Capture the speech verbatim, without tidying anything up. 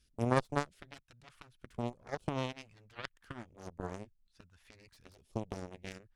You must not forget the difference between alternating and direct current, Milbury, said the Phoenix as it flew down again.